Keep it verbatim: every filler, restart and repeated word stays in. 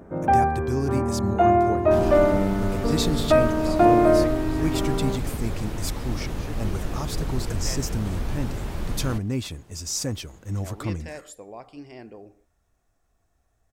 Adaptability is more important than ever. When conditions change without notice, quick strategic thinking is crucial. And with obstacles consistently impending, determination is essential in overcoming them. We attach the locking handle